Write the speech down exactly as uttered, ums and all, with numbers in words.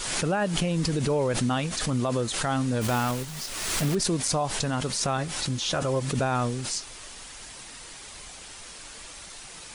The lad came to the door at night when lovers crowned their vows, and whistled soft and out of sight in shadow of the boughs.